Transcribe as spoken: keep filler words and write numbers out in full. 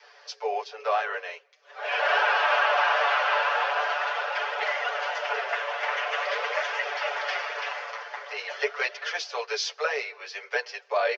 Sport and irony. The liquid crystal display was invented by